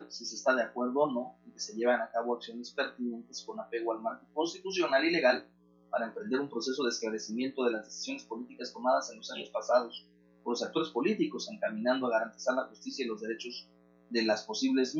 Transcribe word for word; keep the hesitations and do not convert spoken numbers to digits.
si se está de acuerdo o no en que se lleven a cabo acciones pertinentes con apego al marco constitucional y legal para emprender un proceso de esclarecimiento de las decisiones políticas tomadas en los años pasados por los actores políticos, encaminando a garantizar la justicia y los derechos de las posibles